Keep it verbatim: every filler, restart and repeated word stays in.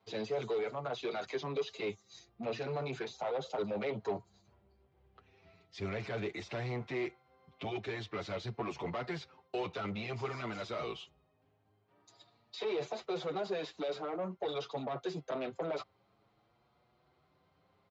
presencia del gobierno nacional, que son los que no se han manifestado hasta el momento. Señor alcalde, ¿esta gente tuvo que desplazarse por los combates o también fueron amenazados? Sí, estas personas se desplazaron por los combates y también por las